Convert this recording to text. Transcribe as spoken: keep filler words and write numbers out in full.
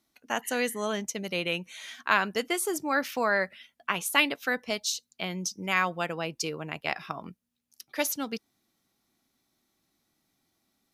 That's always a little intimidating. Um, but this is more for, I signed up for a pitch and now what do I do when I get home? Kristen will be